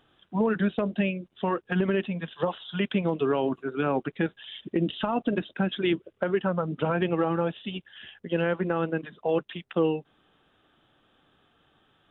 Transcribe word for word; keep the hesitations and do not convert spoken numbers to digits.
we want to do something for eliminating this rough sleeping on the road as well, because in Southend especially, every time I'm driving around, I see, you know, every now and then these odd people